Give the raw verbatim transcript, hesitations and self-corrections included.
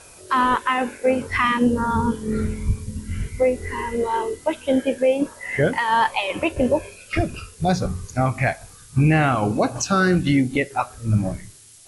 uh, every time uh, every time uh, watching T V uh, and reading books. Good, nice one. Okay. Now, what time do you get up in the morning?